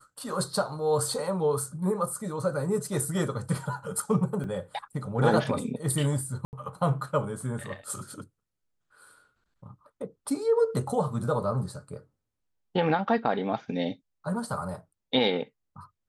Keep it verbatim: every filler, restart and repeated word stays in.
清ちゃんもシェーンも年末スケジュール抑えた エヌエイチケー すげえとか言ってから、そんなんでね、結構盛り上がってます。エスエヌエス、ファンクラブの エスエヌエス は。え、ティーエム って紅白出たことあるんでしたっけ？でも何回かありますね。ありましたかね。ええ。あ、